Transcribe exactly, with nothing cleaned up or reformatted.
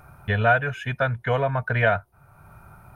Κελάριος ήταν κιόλα μακριά.